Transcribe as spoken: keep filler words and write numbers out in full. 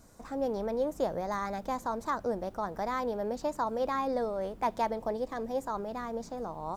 ทำอย่างนี้มันยิ่งเสียเวลานะแกซ้อมฉากอื่นไปก่อนก็ได้นี่มันไม่ใช่ซ้อมไม่ได้เลยแต่แกเป็นคนที่ทำให้ซ้อมไม่ได้ไม่ใช่หรอ